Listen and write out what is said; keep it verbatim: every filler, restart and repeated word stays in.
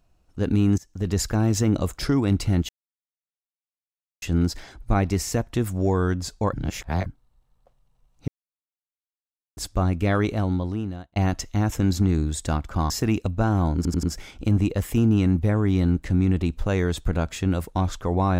That means the disguising of true intentions by deceptive words or It's by Gary L. Molina at athens news dot com. City abounds in the Athenian Berrien Community Players production of Oscar Wilde.